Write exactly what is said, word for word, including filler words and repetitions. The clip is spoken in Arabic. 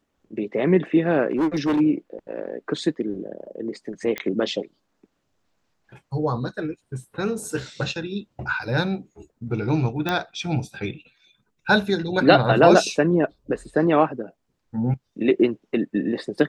بيتعمل فيها يوجولي قصه ال- الاستنساخ البشري. هو عامة إن أنت تستنسخ بشري حاليا بالعلوم موجودة شبه مستحيل. هل في علوم إحنا ما لا لا لا نعرفهاش؟ ثانيه بس ثانيه واحده. مم. ال- ال- الاستنساخ